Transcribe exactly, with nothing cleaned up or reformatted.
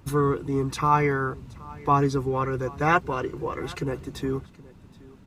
over the entire bodies of water that that body of water is connected to.